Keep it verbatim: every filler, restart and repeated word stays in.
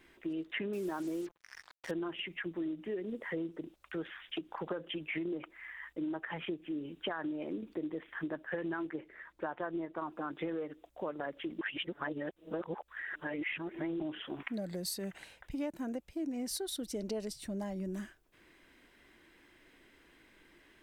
이 주민남의 전화식 충분히도 다이도 고급지 주네 마 가시지 자네 근데 산다 편한게 라다네 당당 제외 콜라지 구시와요 뭐 아이 쇼메노소 너레스 피게 탄데 피네 수수 젠데르스 추나유나